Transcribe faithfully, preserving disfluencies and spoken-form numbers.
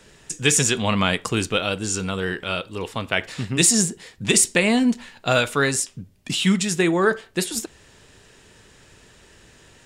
This isn't one of my clues, but uh, this is another uh, little fun fact. Mm-hmm. This is this band, uh, for as huge as they were, this was the